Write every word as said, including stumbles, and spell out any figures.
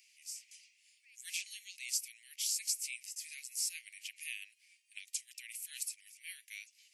Originally released on March sixteenth, two thousand seven in Japan and October thirty-first in North America,